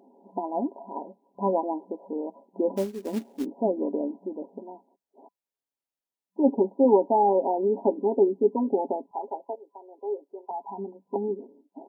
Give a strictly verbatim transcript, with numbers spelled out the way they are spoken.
小蓝彩，它往往是和结婚这种喜事有联系的，是吗？对，可是我在呃，很多的一些中国的传统婚礼上面都有见到他们的身影。